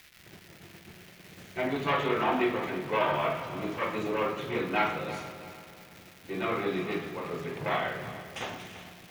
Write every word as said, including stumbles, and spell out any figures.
And you thought you were an omnipotent God, and you thought these were all trivial matters. You never really did what was required.